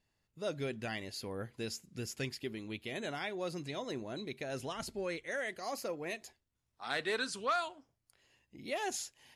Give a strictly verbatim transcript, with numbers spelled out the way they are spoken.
The Good Dinosaur this this Thanksgiving weekend, and I wasn't the only one because Lost Boy Eric also went. I did as well. Yes,